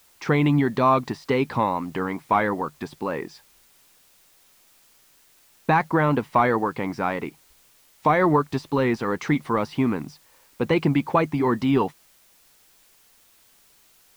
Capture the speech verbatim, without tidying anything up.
Training your dog to stay calm during firework displays. Background of firework anxiety. Firework displays are a treat for us humans, but they can be quite the ordeal